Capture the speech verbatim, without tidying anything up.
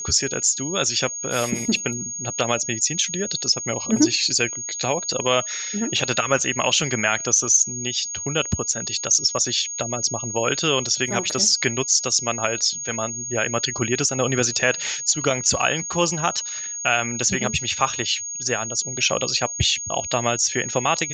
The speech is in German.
fokussiert als du. Also ich habe ähm, ich bin habe damals Medizin studiert, das hat mir auch mhm. an sich sehr gut getaugt, aber mhm. ich hatte damals eben auch schon gemerkt, dass es nicht hundertprozentig das ist, was ich damals machen wollte, und deswegen okay. habe ich das genutzt, dass man halt, wenn man ja immatrikuliert ist an der Universität, Zugang zu allen Kursen hat. Ähm, deswegen mhm. habe ich mich fachlich sehr anders umgeschaut. Also ich habe mich auch damals für Informatik